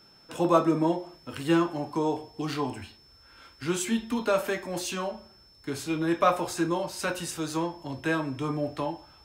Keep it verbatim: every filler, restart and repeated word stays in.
Probablement rien encore aujourd'hui. Je suis tout à fait conscient que ce n'est pas forcément satisfaisant en termes de montant,